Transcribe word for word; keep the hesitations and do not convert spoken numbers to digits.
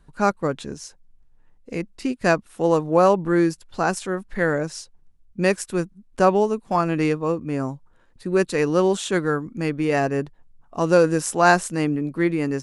cockroaches. A teacup full of well-bruised plaster of Paris, mixed with double the quantity of oatmeal, to which a little sugar may be added, although this last named ingredient is